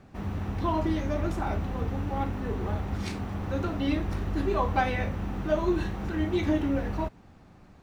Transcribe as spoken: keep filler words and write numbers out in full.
พ่อพี่ยังต้องรักษาตัวทุกวันอยู่อะแล้วตรงนี้ถ้าพี่ออกไปอะแล้วจะไม่มีใครดูแลครอบ